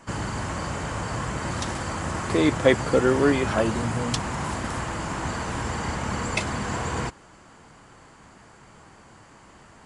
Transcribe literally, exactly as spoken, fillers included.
Okay, pipe cutter, where are you hiding here?